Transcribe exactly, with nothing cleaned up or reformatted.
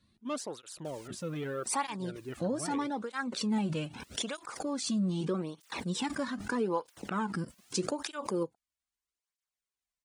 さらに、王様のブラン機内で記録更新に挑み、にひゃくはちかいをマーク、自己記録を